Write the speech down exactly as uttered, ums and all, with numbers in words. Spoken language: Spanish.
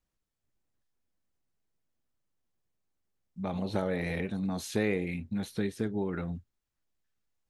Vamos a ver, no sé, no estoy seguro.